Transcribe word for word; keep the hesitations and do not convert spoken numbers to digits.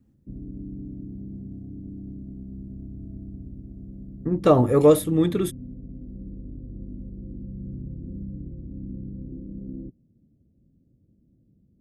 Então, eu gosto muito dos.